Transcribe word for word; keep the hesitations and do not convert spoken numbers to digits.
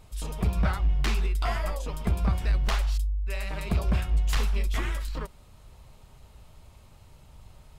Talking about beat it, I'm talking about that white shit that had your tweaking.